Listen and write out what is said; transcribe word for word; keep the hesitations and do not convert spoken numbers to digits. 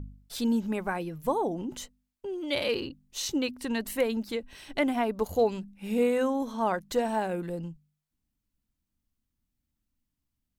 Je niet meer waar je woont? Nee, snikte het ventje en hij begon heel hard te huilen.